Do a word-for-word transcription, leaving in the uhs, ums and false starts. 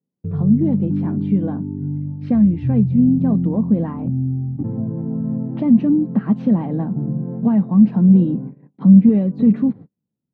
彭越给抢去了，项羽率军要夺回来。战争打起来了，外黄城里，彭越最初